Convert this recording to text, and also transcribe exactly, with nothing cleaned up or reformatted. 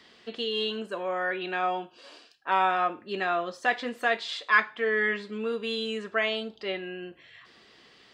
rankings or, you know, um, you know, such and such actors, movies ranked and